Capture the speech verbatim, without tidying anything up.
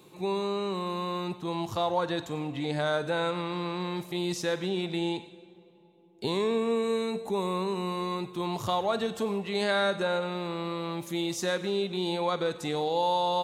كنتم خرجتم جهادا في سبيلي إن كنتم خرجتم جهادا في سبيلي وابتغاء